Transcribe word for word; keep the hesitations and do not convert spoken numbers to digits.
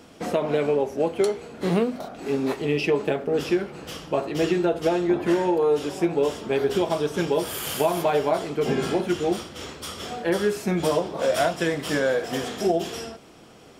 some level of water mm-hmm. in initial temperature, but imagine that when you throw uh, the symbols, maybe two hundred symbols, one by one into this water pool, every symbol uh, entering the, this pool